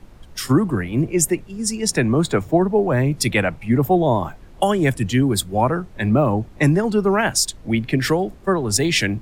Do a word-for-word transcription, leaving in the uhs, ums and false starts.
TruGreen is the easiest and most affordable way to get a beautiful lawn. All you have to do is water and mow, and they'll do the rest. Weed control, fertilization,